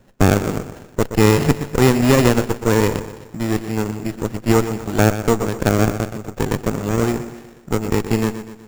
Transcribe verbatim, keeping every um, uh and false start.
porque hoy en día ya no se puede vivir sin un dispositivo celular, todo de trabajo, con tu teléfono móvil, donde tienes